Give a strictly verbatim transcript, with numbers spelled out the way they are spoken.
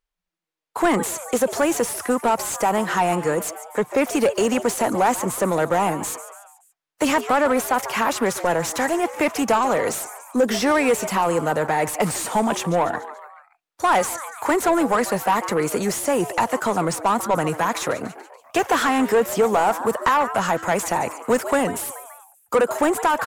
Quince is a place to scoop up stunning high-end goods for fifty to eighty percent less than similar brands. They have buttery soft cashmere sweaters starting at fifty dollars, luxurious Italian leather bags, and so much more. Plus, Quince only works with factories that use safe, ethical, and responsible manufacturing. Get the high-end goods you'll love without the high price tag with Quince. Go to quince dot